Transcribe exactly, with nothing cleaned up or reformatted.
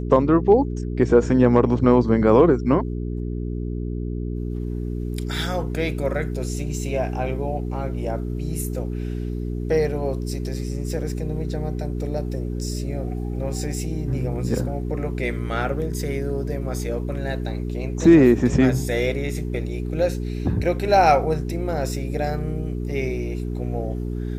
Thunderbolts, que se hacen llamar los nuevos Vengadores, ¿no? Ah, ok, correcto, sí, sí, algo había visto. Pero si te soy sincero es que no me llama tanto la atención. No sé si, digamos, yeah. es como por lo que Marvel se ha ido demasiado con la tangente. Sí, sí, sí. Series y películas. Creo que la última así gran, eh, como